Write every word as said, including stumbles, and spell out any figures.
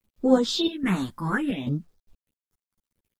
我是美国人。